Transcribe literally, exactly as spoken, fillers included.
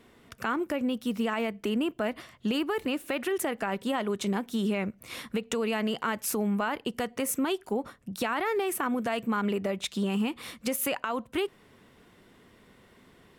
काम करने की रियायत देने पर लेबर ने फेडरल सरकार की आलोचना की है। विक्टोरिया ने आज सोमवार इकतीस मई को ग्यारह नए सामुदायिक मामले दर्ज किए हैं, जिससे आउटब्रेक